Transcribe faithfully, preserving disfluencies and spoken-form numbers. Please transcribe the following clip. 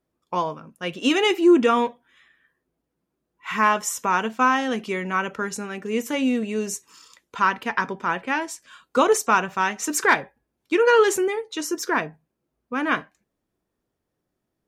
All of them. Like, even if you don't have Spotify, like you're not a person, like let's say you use podcast, Apple Podcasts, go to Spotify, subscribe. You don't got to listen there, just subscribe. Why not?